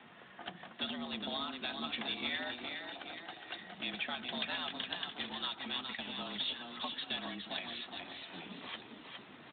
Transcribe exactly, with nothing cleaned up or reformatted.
Doesn't really block that much of the air. Maybe try and pull it out. It will not come out because of those hooks that are in place.